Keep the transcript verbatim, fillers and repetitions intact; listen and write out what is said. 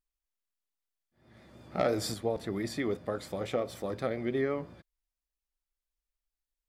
Hi, this is Walter Weesey with Parks Fly Shop's fly tying video.